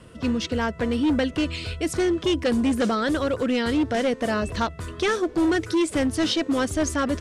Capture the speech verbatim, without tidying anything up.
की मुश्किलात पर नहीं बल्कि इस फिल्म की गंदी ज़बान और उरियानी पर एतराज़ था। क्या हुकूमत की सेंसरशिप मौसर साबित